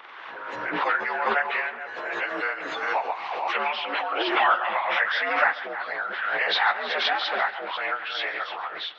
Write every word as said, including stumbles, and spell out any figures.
Put a new one back in, and then the most important part about fixing a vacuum cleaner is having a successful vacuum cleaner to save your runs.